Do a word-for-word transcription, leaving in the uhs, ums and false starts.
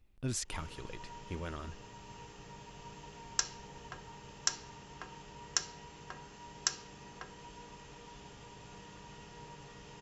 Let us calculate, he went on.